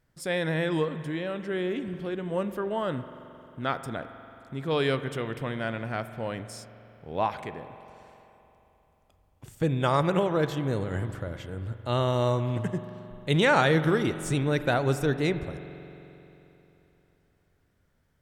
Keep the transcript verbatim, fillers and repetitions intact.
saying, hey, look, DeAndre Ayton played him one for one. Not tonight. Nikola Jokic over twenty-nine and a half points. Lock it in. Phenomenal Reggie Miller impression. Um, and yeah, I agree. It seemed like that was their game plan.